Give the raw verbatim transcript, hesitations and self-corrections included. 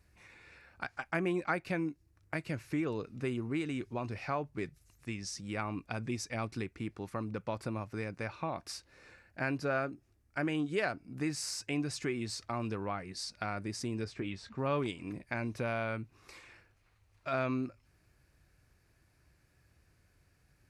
I, I mean, I can I can feel they really want to help with these young, uh, these elderly people from the bottom of their, their hearts. And uh, I mean, yeah, this industry is on the rise. Uh, this industry is growing. And uh, um,